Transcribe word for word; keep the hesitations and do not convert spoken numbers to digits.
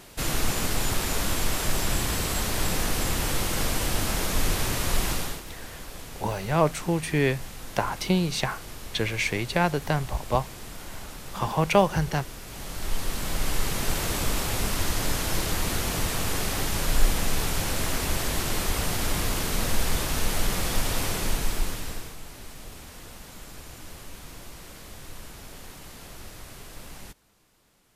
我要出去打听一下，这是谁家的蛋宝宝，好好照看蛋。